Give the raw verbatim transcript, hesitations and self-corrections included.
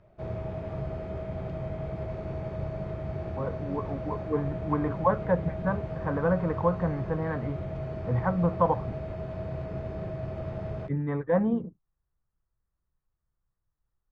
والاخوات كانت مثال، خلي بالك الاخوات كان مثال هنا لايه؟ الحقد الطبقي، ان الغني